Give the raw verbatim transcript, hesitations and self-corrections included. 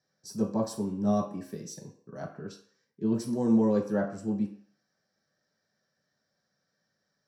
So the Bucks will not be facing the Raptors. It looks more and more like the Raptors will be